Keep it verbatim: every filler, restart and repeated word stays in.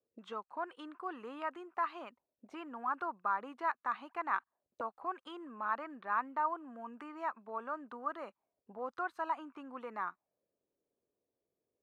ᱡᱚᱠᱷᱚᱱ ᱤᱧ ᱠᱚ ᱞᱟᱹᱭ ᱟᱹᱫᱤᱧ ᱛᱟᱦᱮᱸᱫ ᱡᱮ ᱱᱚᱶᱟ ᱫᱚ ᱵᱟᱹᱲᱤᱡᱟᱜ ᱛᱟᱦᱮᱸ ᱠᱟᱱᱟ, ᱛᱚᱠᱷᱚᱱ ᱤᱧ ᱢᱟᱨᱮᱱ ᱨᱟᱱᱼᱰᱟᱣᱩᱱ ᱢᱚᱱᱫᱤᱨ ᱨᱮᱭᱟᱜ ᱵᱚᱞᱚᱱ ᱫᱩᱣᱟᱹᱨ ᱨᱮ ᱵᱚᱛᱚᱨ ᱥᱟᱞᱟᱜ ᱤᱧ ᱛᱤᱸᱜᱩ ᱞᱮᱱᱟ ᱾